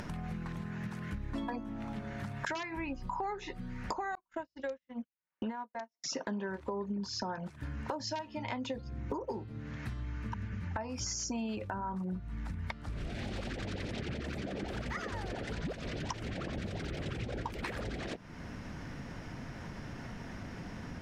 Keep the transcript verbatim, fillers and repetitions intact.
Dry reef, coral, coral crusted ocean now basks under a golden sun. Oh, so I can enter. Ooh, I see. Um,